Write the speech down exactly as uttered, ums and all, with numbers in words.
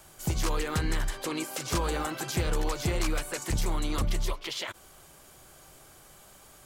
Joya ben ne? Tony si Joya ben tu Jero Jerry ve septe Johnny yok ki çok yaşa.